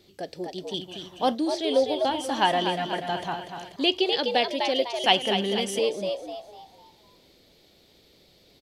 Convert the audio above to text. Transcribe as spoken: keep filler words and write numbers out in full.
दिक्कत होती थी और दूसरे लोगों का सहारा लेना पड़ता था। लेकिन अब बैटरी चालित साइकिल मिलने से